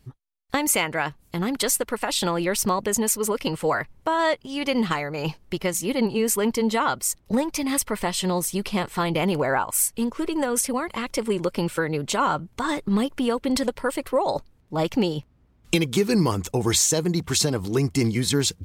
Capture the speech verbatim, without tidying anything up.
I'm Sandra, and I'm just the professional your small business was looking for. But you didn't hire me because you didn't use LinkedIn Jobs. LinkedIn has professionals you can't find anywhere else, including those who aren't actively looking for a new job, but might be open to the perfect role, like me. In a given month, over seventy percent of LinkedIn users